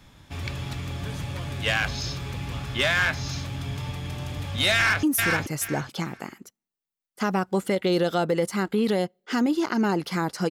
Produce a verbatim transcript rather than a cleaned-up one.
Yes. Yes. Yes. این صورت اصلاح کردند. توقف غیرقابل تغییر همه عملکردهای